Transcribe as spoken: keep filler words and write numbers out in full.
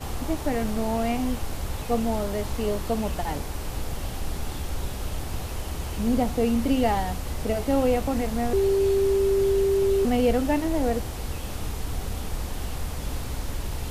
pero no es como decir como tal. Mira, estoy intrigada. Creo que voy a ponerme a ver. Me dieron ganas de ver